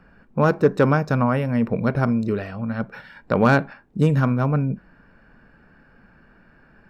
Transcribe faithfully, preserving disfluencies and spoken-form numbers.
ว่าจะจะมากจะน้อยยังไงผมก็ทำอยู่แล้วนะครับแต่ว่ายิ่งทำแล้วมัน